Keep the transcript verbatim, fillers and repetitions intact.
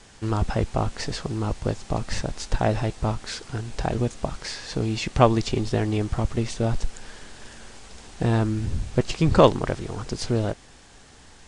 map height box, this one map width box, that's tile height box and tile width box. So you should probably change their name properties to that. Um, but you can call them whatever you want, it's really